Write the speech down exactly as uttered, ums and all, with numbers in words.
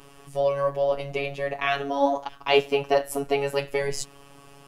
vulnerable, endangered animal. I think that something is like very